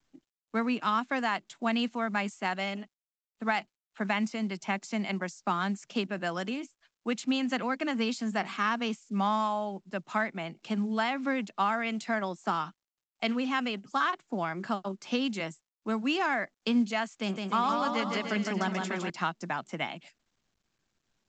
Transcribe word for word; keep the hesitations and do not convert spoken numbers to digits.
where we offer that twenty-four by seven threat prevention, detection, and response capabilities, which means that organizations that have a small department can leverage our internal S O C. And we have a platform called Taegis, where we are ingesting all, all of the different telemetry we talked about today.